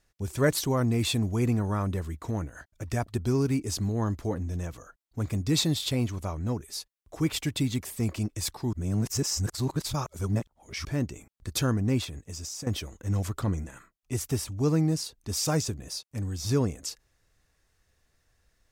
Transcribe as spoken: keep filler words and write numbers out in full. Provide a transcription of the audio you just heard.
With threats to our nation waiting around every corner, adaptability is more important than ever. When conditions change without notice, quick strategic thinking is crucial. Pending, determination is essential in overcoming them. It's this willingness, decisiveness, and resilience